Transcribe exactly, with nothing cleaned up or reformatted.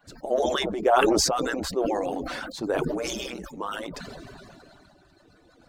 His only begotten Son into the world, so that we might